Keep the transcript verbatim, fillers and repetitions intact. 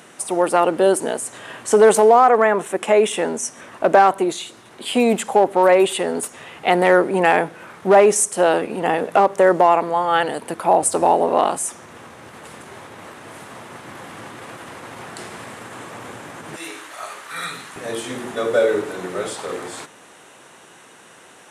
stores out of business. So there's a lot of ramifications about these huge corporations and their, you know, race to, you know, up their bottom line at the cost of all of us. As you know better than the rest of us,